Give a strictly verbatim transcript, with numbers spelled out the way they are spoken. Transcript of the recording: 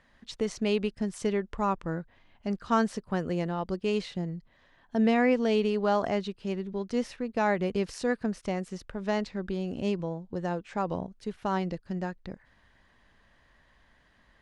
this may be considered proper, and consequently an obligation. A married lady, well educated, will disregard it if circumstances prevent her being able, without trouble, to find a conductor.